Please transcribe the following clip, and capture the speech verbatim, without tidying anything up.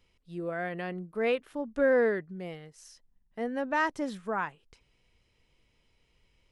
You are an ungrateful bird, miss, and the bat is right.